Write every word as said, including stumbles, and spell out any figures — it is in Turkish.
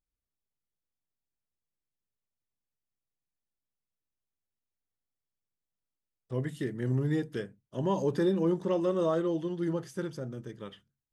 Tabii ki memnuniyetle. Ama otelin oyun kurallarına dair olduğunu duymak isterim senden tekrar.